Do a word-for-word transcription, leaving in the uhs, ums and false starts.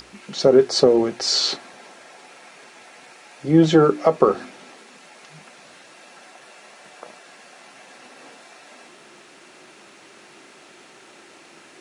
set it so it's user upper.